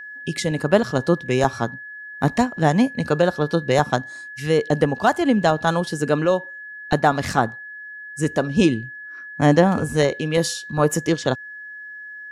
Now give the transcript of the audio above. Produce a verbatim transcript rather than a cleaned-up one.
היא כשנקבל החלטות ביחד. אתה ואני נקבל החלטות ביחד. והדמוקרטיה לימדה אותנו שזה גם לא אדם אחד. זה תמהיל. זה אם יש מועצת עיר של